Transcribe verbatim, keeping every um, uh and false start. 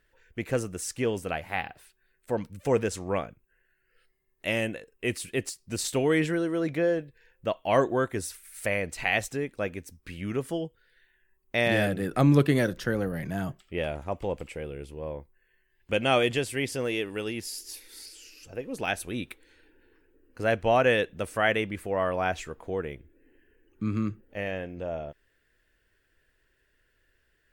because of the skills that I have for for this run. And it's it's the story is really, really good. The artwork is fantastic. Like, it's beautiful. And yeah, it is. I'm looking at a trailer right now. Yeah, I'll pull up a trailer as well. But no, it just recently it released, I think it was last week. Because I bought it the Friday before our last recording. Mm-hmm. And uh,